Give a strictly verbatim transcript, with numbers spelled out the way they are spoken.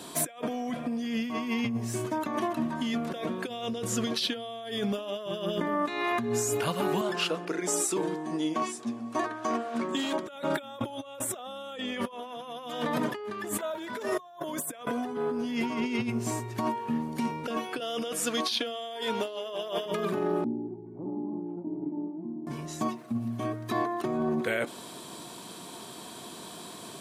Самотність і така надзвичайна стала ваша присутність, і така була зайва за вікном уся мутність, і така надзвичайна. Те